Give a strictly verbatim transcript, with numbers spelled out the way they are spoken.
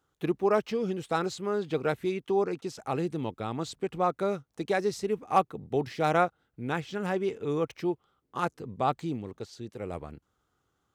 تِرٛپوٗرا چُھ ہِنٛدُستانس منٛز جغرافِیٲیی طور أکِس علاحدٕ مُقامس پیٚٹھ واقع تِکیٛازِ صِرِف اکھ بوٚڑ شاہراہ، نیشنل ہائی وے أٹھ، چُھ اَتھ باقٕے مُلکس سۭتۍ رَلاوان۔